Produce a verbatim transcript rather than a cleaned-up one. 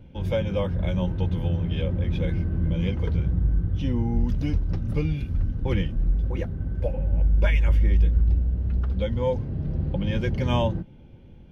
Een fijne dag en dan tot de volgende keer. Ik zeg met een hele korte... Oh nee. Oh ja. Bijna vergeten. Duimpje omhoog. Abonneer dit kanaal.